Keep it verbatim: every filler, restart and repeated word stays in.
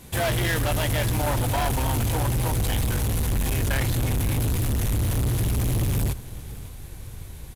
Right here, but I think that's more of a bobble on the torque, torque sensor. It's actually